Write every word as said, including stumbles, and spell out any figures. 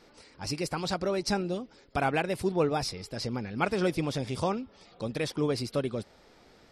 Así que estamos aprovechando para hablar de fútbol base esta semana. El martes lo hicimos en Gijón, con tres clubes históricos